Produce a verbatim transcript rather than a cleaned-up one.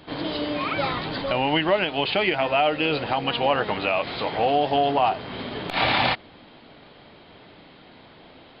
And when we run it, we'll show you how loud it is and how much water comes out. It's a whole, whole lot.